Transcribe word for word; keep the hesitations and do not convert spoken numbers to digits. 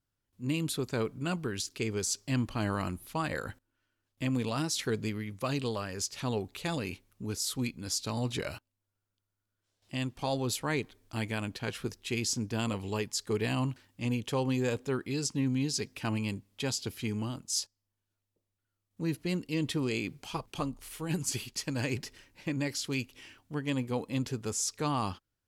Names Without Numbers gave us Empire on Fire, and we last heard the revitalized Hello Kelly with Sweet Nostalgia. And Paul was right. I got in touch with Jason Dunn of Lights Go Down, and he told me that there is new music coming in just a few months. We've been into a pop-punk frenzy tonight, and next week we're going to go into the ska